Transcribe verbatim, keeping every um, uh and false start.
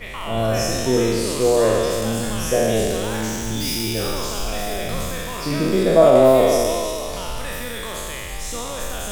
呃去store it and say you know uh, so you can do that about a wallet.